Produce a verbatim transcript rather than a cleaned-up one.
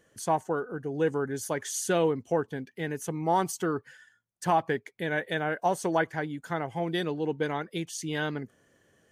software are delivered is like so important, and it's a monster topic. And I and I also liked how you kind of honed in a little bit on H C M and